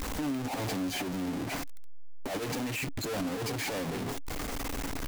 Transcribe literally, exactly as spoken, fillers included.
um conta nos filhos. A letra mexicana, outra febre.